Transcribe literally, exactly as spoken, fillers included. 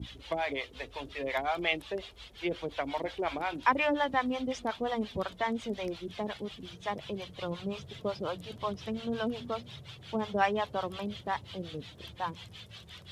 pague desconsideradamente y después estamos reclamando. Arriola también destacó la importancia de evitar utilizar electrodomésticos o equipos tecnológicos cuando haya tormenta eléctrica.